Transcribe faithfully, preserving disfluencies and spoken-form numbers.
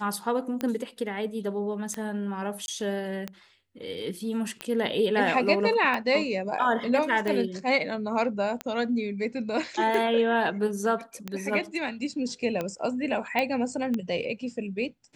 مع صحابك ممكن بتحكي العادي، ده بابا مثلا معرفش آه، آه، في مشكلة ايه، لا لو الحاجات لا قدر الله. العادية اه بقى، اللي الحاجات هو مثلا العادية. اتخانقنا النهاردة طردني من البيت النهاردة. ايوه بالظبط الحاجات بالظبط. دي ما عنديش مشكلة، بس قصدي لو حاجة مثلا مضايقاكي في البيت